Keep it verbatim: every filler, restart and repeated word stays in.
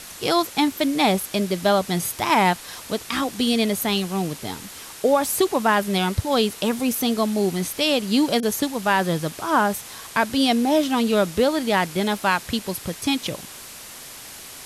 skills and finesse in developing staff without being in the same room with them or supervising their employees every single move. Instead, you as a supervisor, as a boss, are being measured on your ability to identify people's potential.